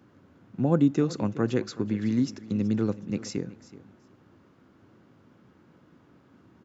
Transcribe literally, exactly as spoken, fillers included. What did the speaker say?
More details on projects will be released in the middle of next year.